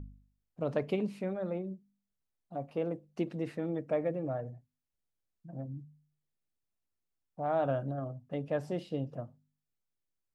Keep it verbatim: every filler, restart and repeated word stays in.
Pronto, aquele filme ali, aquele tipo de filme me pega demais, né? É, cara, não, tem que assistir então.